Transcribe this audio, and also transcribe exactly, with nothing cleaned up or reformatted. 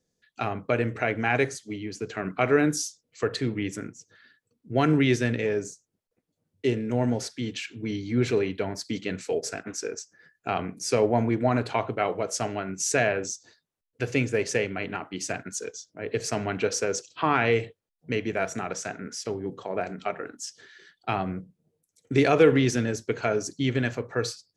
Um, but in pragmatics, we use the term utterance for two reasons. One reason is in normal speech, we usually don't speak in full sentences. Um, so when we want to talk about what someone says, the things they say might not be sentences, right? If someone just says, hi, maybe that's not a sentence. So we would call that an utterance. Um, the other reason is because even if a person,